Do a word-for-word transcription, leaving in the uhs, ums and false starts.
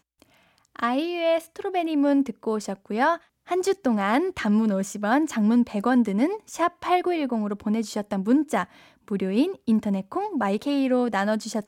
아이유의 스트로베리문 듣고 오셨고요. 한 주 동안 단문 오십 원, 장문 백 원 드는 샵 팔구일공으로 보내주셨던 문자, 무료인 인터넷 콩 마이케이로 나눠주셨죠.